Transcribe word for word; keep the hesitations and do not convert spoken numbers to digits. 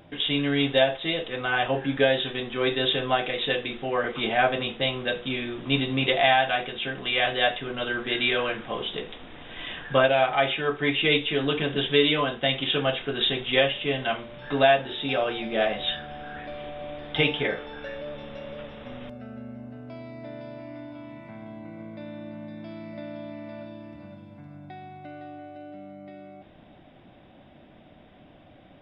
scenery, that's it. And I hope you guys have enjoyed this. And like I said before, if you have anything that you needed me to add, I can certainly add that to another video and post it. But uh, I sure appreciate you looking at this video, and thank you so much for the suggestion. I'm glad to see all you guys. Take care.